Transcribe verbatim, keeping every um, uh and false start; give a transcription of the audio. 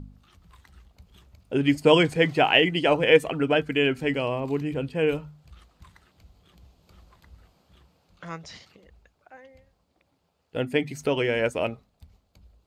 Also die Story fängt ja eigentlich auch erst an, sobald wir den Empfänger haben und nicht Antenne. Antenne. Dann fängt die Story ja erst an.